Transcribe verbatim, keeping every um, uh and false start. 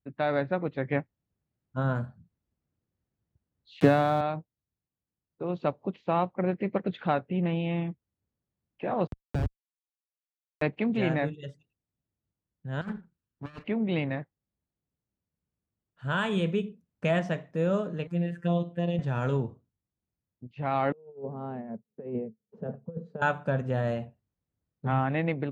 पता है वैसा कुछ है क्या? हाँ। अच्छा। तो सब कुछ साफ कर देती पर कुछ खाती नहीं है। क्या हो सकता है? वैक्यूम जादू क्लीनर। जैसे। हाँ। Vacuum cleaner. हाँ, ये भी कह सकते हो, लेकिन इसका उत्तर है झाड़ू। झाड़ू, हाँ यार सही है। सब कुछ साफ कर जाए। हाँ नहीं नहीं, बिल्कुल।